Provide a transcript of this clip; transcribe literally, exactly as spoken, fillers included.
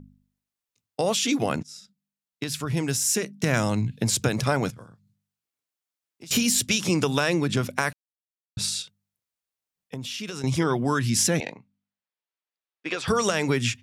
All she wants is for him to sit down and spend time with her. He's speaking the language of actress, and she doesn't hear a word he's saying because her language